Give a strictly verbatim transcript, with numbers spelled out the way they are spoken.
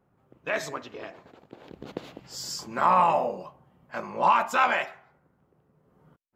This is what you get. Snow. And lots of it.